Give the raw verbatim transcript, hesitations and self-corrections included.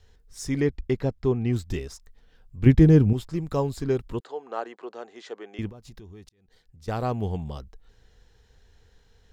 সিলেট একাত্তর news desk, ব্রিটেনের মুসলিম কাউন্সিলের প্রথম নারী প্রধান হিসেবে নির্বাচিত হয়েছেন জারা মোহাম্মদ।